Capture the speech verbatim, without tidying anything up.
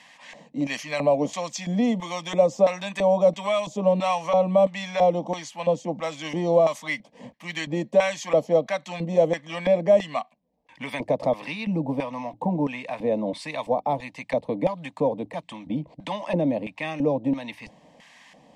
Il est finalement ressorti libre de la salle d'interrogatoire selon Narval Mabila, le correspondant sur place de V O A Afrique. Plus de détails sur l'affaire Katumbi avec Lionel Gaïma. Le vingt-quatre avril, le gouvernement congolais avait annoncé avoir arrêté quatre gardes du corps de Katumbi, dont un Américain, lors d'une manifestation.